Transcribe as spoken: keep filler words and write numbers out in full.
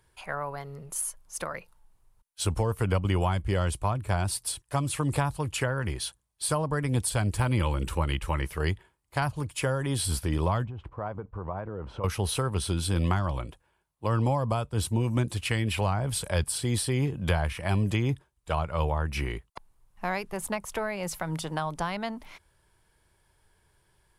heroine's story. Support for W Y P R's podcasts comes from Catholic Charities. Celebrating its centennial in twenty twenty-three, Catholic Charities is the largest private provider of social services in Maryland. Learn more about this movement to change lives at c c dash m d dot org. All right, this next story is from Janelle Diamond.